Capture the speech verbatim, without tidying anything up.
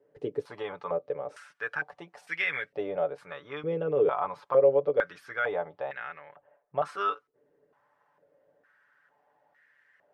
タクティクスゲームとなってます。で、タクティクスゲームっていうのはですね、有名なのがあのスパロボとかディスガイアみたいなあのマス